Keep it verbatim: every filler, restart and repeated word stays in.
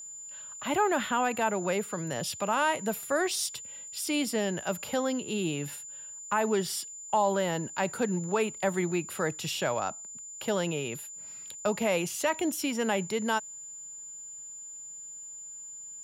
I don't know how I got away from this, but I the first season of Killing Eve, I was all in. I couldn't wait every week for it to show up. Killing Eve. Okay, second season, I did not